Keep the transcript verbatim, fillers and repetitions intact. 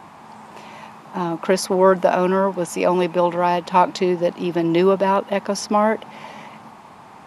Uh, Chris Ward, the owner, was the only builder I had talked to that even knew about EchoSmart.